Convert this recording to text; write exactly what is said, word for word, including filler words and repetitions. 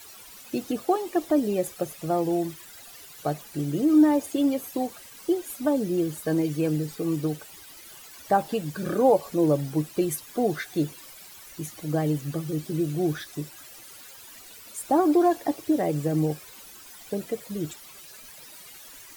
и тихонько полез по стволу. Подпилил на осине сук, и свалился на землю сундук. Так и грохнуло, будто из пушки. Испугались в болоте лягушки. Стал дурак отпирать замок, только ключ